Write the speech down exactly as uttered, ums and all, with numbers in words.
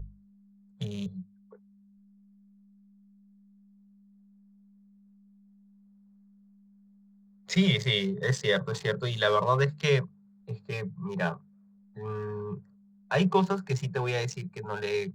Y sí, sí, es cierto, es cierto. Y la verdad es que es que, mira, mm, hay cosas que sí te voy a decir que no le